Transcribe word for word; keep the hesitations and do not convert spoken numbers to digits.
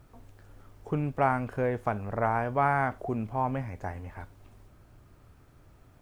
คุณปรางเคยฝันร้ายว่าคุณพ่อไม่หายใจไหมครับ